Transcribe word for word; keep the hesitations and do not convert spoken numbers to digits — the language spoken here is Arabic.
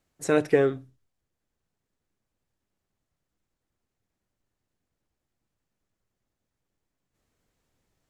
سنة كام؟